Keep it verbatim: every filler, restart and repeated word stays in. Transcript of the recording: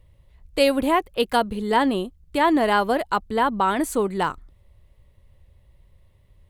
तेवढ्यात एका भिल्लाने त्या नरावर आपला बाण सोडला.